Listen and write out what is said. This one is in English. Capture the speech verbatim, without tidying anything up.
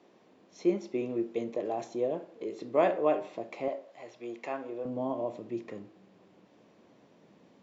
Since being repainted last year, its bright white facade has become even more of a beacon.